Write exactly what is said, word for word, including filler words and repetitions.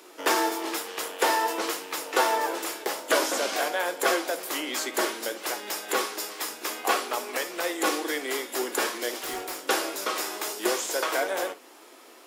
Jos sä tänään täytät viisikymmentä, anna mennä juuri niin kuin ennenkin. Jos sä tänään